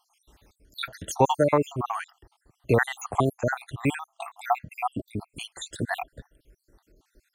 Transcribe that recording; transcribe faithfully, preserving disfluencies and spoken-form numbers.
After twelve hours of rowing, Darius pulled back the wheel and got down to the beach to nap.